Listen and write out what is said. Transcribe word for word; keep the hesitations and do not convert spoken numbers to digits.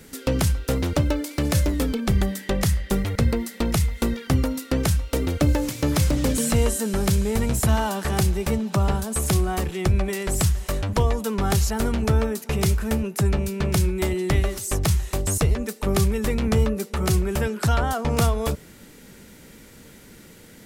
Сезімің менің саған деген басылар емес. Болды ма жаным өткен күндің елес. Сенді көңілдің, менді көңілдің қалауы.